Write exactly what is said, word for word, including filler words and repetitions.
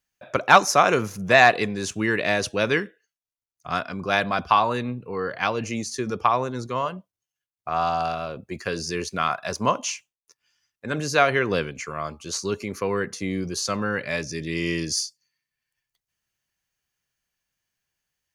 But outside of that, in this weird ass weather, uh, I'm glad my pollen or allergies to the pollen is gone uh, because there's not as much. And I'm just out here living, Sharon, just looking forward to the summer as it is.